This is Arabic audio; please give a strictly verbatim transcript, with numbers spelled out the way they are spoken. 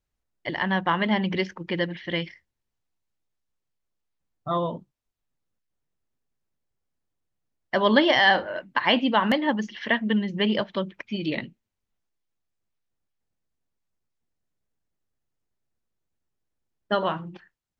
لا، انا بعملها نجريسكو كده بالفراخ. اه. والله آه، عادي بعملها، بس الفراخ بالنسبة لي افضل بكتير يعني. طبعا.